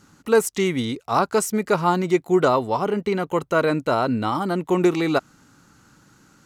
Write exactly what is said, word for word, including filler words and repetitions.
Plus TV ಆಕಸ್ಮಿಕ ಹಾನಿಗೆ ಕೂಡ ವಾರಂಟಿನ ಕೊಡ್ತಾರೆ ಅಂತ ನಾನ್ ಅನ್ಕೊಂಡಿರ್ಲಿಲ್ಲ.